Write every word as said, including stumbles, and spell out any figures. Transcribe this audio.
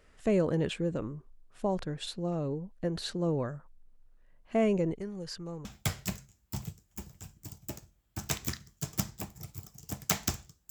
fail in its rhythm, falter slow and slower, hang an endless moment.